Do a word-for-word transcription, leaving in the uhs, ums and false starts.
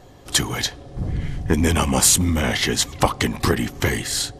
To it. And then I'ma smash his fucking pretty face.